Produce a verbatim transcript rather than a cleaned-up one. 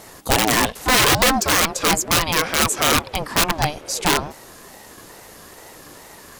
Clearly, for a long time, Tasmania has had incredibly strong